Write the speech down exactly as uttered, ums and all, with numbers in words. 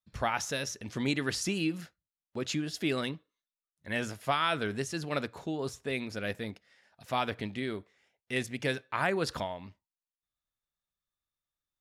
process and for me to receive what she was feeling. And as a father, this is one of the coolest things that I think a father can do, is because I was calm.